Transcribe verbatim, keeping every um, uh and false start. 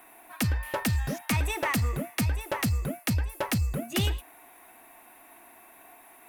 Ajay बाबू, Ajay बाबू, Ajay बाबू जी।